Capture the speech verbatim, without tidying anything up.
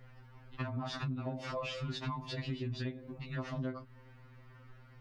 Der Maskenlaubfrosch frisst hauptsächlich Insekten, die er von der